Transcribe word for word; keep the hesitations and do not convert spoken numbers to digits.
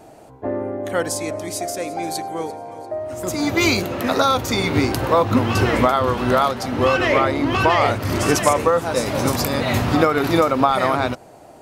Courtesy of three sixty-eight Music Group. It's T V. I love T V. Welcome to the viral reality world of Raheem Vaughn. It's my birthday. You know what I'm saying? You know the you know the motto. I don't have no